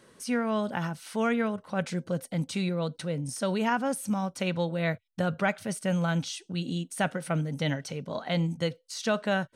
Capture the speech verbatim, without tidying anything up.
Year-old, I have four-year-old quadruplets and two-year-old twins. So we have a small table where the breakfast and lunch we eat separate from the dinner table. And the Stroke